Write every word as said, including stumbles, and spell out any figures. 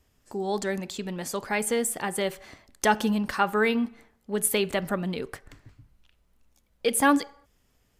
school during the Cuban Missile Crisis, as if ducking and covering would save them from a nuke. It sounds